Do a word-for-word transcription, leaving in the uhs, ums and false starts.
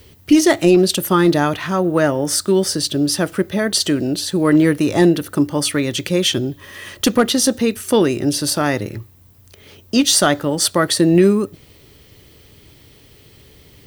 PISA aims to find out how well school systems have prepared students who are near the end of compulsory education to participate fully in society. Each cycle sparks a new